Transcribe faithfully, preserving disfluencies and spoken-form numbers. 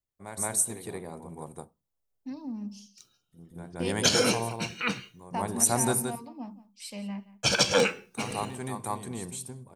Mersin'e bir kere geldim bu arada. Hmm. Güzel. Yemekler falan normal. Sen de oldu mu bir şeyler? Tantuni, tantuni yemiştim.